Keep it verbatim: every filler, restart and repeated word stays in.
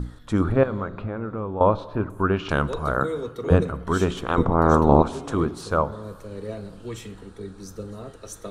To him, Canada lost to the British Empire meant a British Empire lost to itself.